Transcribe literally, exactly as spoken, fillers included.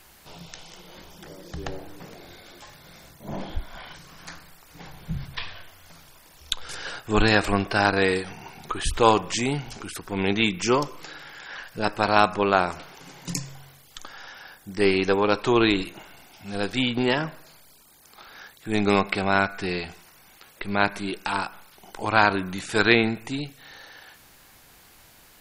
Vorrei affrontare quest'oggi, questo pomeriggio, la parabola dei lavoratori nella vigna che vengono chiamate, chiamati a orari differenti,